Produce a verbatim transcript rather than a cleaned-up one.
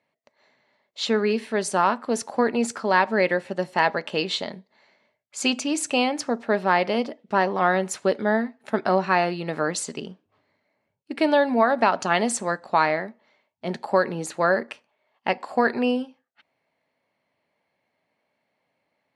Sharif Razak was Courtney's collaborator for the fabrication. C T scans were provided by Lawrence Whitmer from Ohio University. You can learn more about Dinosaur Choir and Courtney's work at Courtney